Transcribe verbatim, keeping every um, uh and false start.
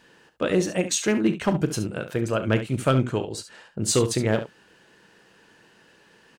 but is extremely competent at things like making phone calls and sorting out